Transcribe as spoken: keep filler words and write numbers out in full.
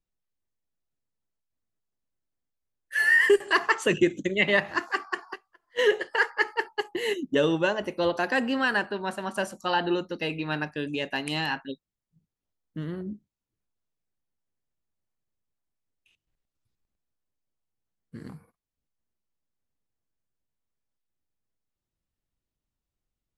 Segitunya ya. Jauh banget ya. Kalau kakak gimana tuh masa-masa sekolah dulu tuh kayak gimana kegiatannya atau Mm, mm,